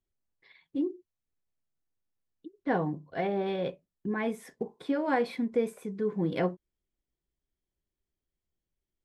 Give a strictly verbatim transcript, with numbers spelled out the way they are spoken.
En- Então, é, mas o que eu acho um tecido ruim é o